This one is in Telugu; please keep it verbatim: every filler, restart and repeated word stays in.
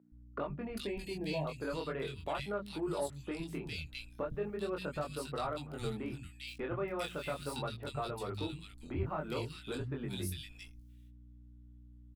కంపెనీ పెయింటింగ్ గా పిలువబడే పాట్నా స్కూల్ ఆఫ్ పెయింటింగ్ పద్దెనిమిదవ శతాబ్దం ప్రారంభం నుండి ఇరవైవ శతాబ్దం మధ్య కాలం వరకు బీహార్లో వెలసిల్లింది.